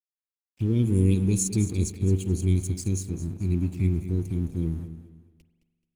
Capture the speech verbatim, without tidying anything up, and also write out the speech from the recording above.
However, this stint as coach was not successful, and he became a full-time player.